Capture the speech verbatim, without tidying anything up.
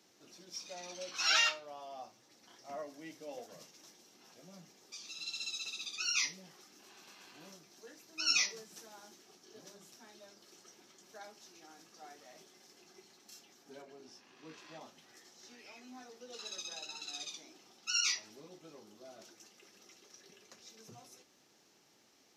The two Scarlets are, uh, are a week older. Come on. Come on. Where's the one that was, uh, that was kind of grouchy on Friday? That was, which one? She only had a little bit of red on her, I think. A little bit of red. She was mostly...